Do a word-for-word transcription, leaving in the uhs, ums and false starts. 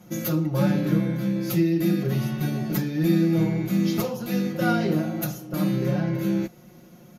Самолет серебристым крылом, что взлетая оставляет